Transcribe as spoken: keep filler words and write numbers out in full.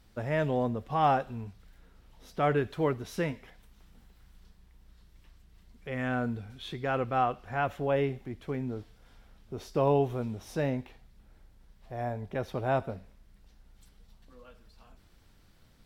the handle on the pot and started toward the sink. And she got about halfway between the, the stove and the sink, and guess what happened? Realized it was hot.